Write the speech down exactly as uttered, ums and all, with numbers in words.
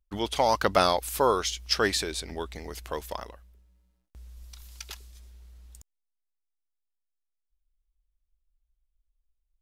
We'll talk about first traces and working with Profiler.